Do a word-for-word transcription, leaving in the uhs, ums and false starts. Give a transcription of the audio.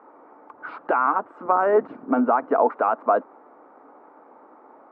Staatswald, man sagt ja auch Staatswald